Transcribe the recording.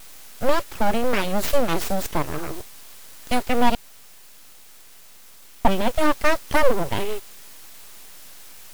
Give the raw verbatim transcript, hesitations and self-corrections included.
मैं थोड़ी मायूसी महसूस कर रहा हूँ क्योंकि मेरे बोलने के औकात कम हो गए हैं।